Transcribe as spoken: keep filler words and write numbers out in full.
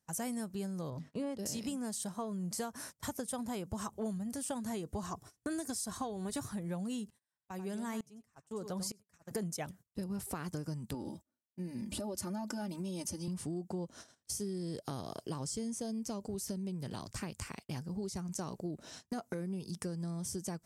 卡在那边了，因为疾病的时候你知道他的状态也不好，我们的状态也不好，那那个时候我们就很容易把原来已经卡住的东西卡得更僵，对，会发得更多。嗯，所以我肠道个案里面也曾经服务过是呃老先生照顾生病的老太太，两个互相照顾，那儿女一个呢是在